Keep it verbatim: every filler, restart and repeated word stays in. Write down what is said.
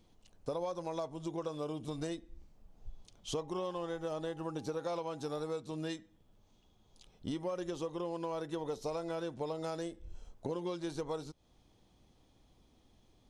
తర్వాత మళ్ళా పుంజుకోవడం జరుగుతుంది. స్వగృహం అనేటువంటి చిరకాల వాంఛ నెరవేరుతుంది. ఈ పాటికి స్వగృహం ఉన్న వారికి ఒక స్థలం కానీ పొలం కానీ కొనుగోలు చేసే పరిస్థితి